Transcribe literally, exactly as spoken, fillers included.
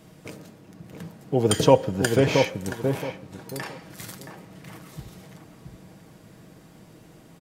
over the top of the over fish. The top of the fish.